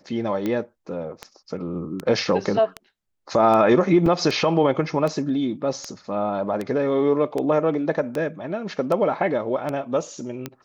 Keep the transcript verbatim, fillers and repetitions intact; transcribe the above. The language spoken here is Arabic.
في نوعيات آه، في القشره وكده، بالظبط. فيروح يجيب نفس الشامبو ما يكونش مناسب ليه، بس فبعد كده يقول لك والله الراجل ده كذاب، مع ان انا مش كذاب ولا حاجه، هو انا بس من